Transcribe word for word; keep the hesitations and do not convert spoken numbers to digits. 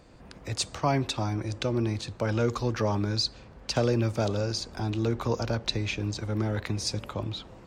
Its prime time is dominated by local dramas, telenovelas, and local adaptations of American sitcoms.